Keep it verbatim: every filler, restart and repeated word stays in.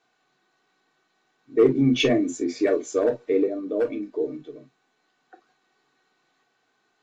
De Vincenzi si alzò e le andò incontro.